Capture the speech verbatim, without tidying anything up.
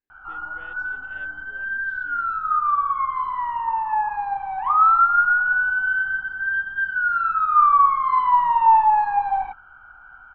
been read in M one soon.